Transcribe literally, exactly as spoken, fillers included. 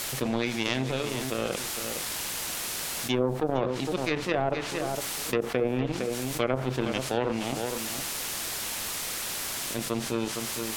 que muy bien, ¿sabes? O sea, dio como, hizo que ese arco de Pain fuera pues el mejor, ¿no? Entonces, entonces